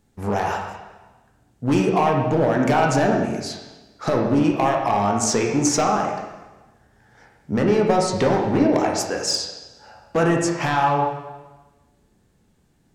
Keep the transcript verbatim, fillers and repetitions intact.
wrath. We are born God's enemies. We are on Satan's side. Many of us don't realize this, but it's how